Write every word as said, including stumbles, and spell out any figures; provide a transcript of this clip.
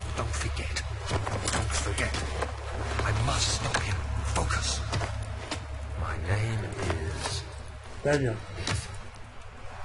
Don't forget. Don't forget. I must stop him. Focus. My name is... Daniel.